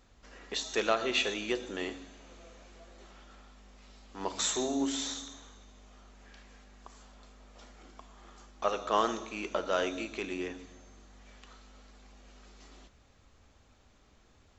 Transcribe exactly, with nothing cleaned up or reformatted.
इस्तिलाह शरीयत में मखसूस अरकान की अदायगी के लिए